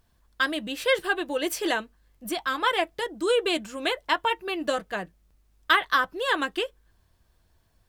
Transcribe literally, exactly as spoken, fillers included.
আমি বিশেষভাবে বলেছিলাম যে আমার একটা দুই বেডরুমের অ্যাপার্টমেন্ট দরকার, আর আপনি আমাকে